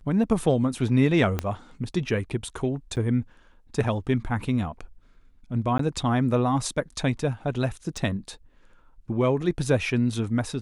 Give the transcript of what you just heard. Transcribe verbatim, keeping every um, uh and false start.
When the performance was nearly over, Mister Jacobs called to him to help him packing up, and by the time the last spectator had left the tent, the worldly possessions of Messrs